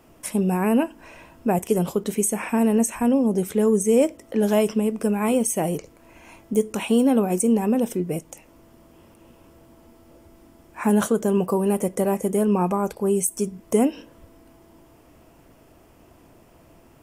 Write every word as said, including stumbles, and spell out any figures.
سخن معانا. بعد كده نحطه في سحانة نسحنه ونضيف له زيت لغاية ما يبقى معايا سايل. دي الطحينة لو عايزين نعملها في البيت. هنخلط المكونات الثلاثة ديل مع بعض كويس جدا.